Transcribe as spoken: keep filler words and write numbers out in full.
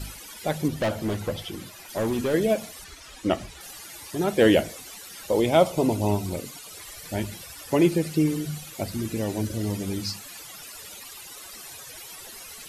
That comes back to my question. Are we there yet? No. We're not there yet. But we have come a long way, right? twenty fifteen, that's when we get our one point oh release.